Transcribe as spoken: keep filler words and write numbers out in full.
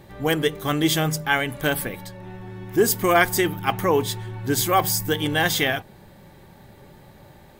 when the conditions aren't perfect. This proactive approach disrupts the inertia